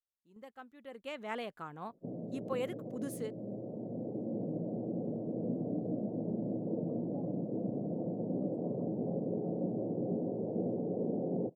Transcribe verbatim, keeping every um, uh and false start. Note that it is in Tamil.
இந்த கம்ப்யூட்டருக்கே வேலைய காணோம், இப்போ எதுக்கு புதுசு?